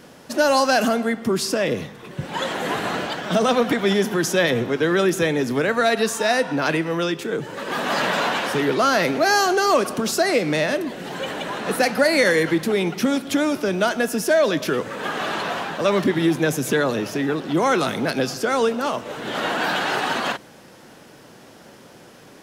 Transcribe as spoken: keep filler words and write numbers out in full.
He's not all that hungry per se. I love when people use per se. What they're really saying is, whatever I just said, not even really true. So you're lying. Well, no, it's per se, man. It's that gray area between truth, truth, and not necessarily true. I love when people use necessarily. So you're, you are lying, not necessarily, no.